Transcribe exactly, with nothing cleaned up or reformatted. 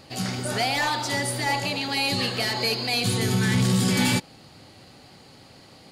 They all just suck anyway, we got Big Mason.